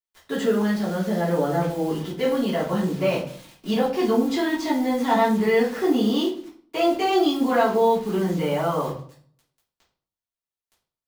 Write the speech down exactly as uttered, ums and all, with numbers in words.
또 조용한 전원생활을 원하고 있기 때문이라고 하는데 이렇게 농촌을 찾는 사람들 흔히 땡땡 인구라고 부르는데요.